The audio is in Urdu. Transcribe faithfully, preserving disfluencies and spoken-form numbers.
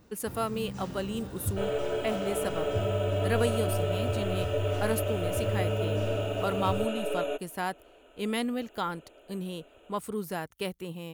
فلسفہ میں اولین اصول اہل سبب رویوں سے ہیں جنہیں ارسطو نے سکھائے تھے اور معمولی فرق کے ساتھ امانوئل کانٹ انہیں مفروضات کہتے ہیں۔